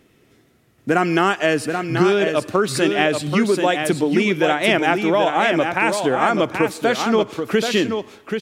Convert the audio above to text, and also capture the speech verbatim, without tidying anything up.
That I'm not as that I'm not good as a person good as a person you would like as to believe that like I am. After all, I am a pastor. I'm a professional Christian.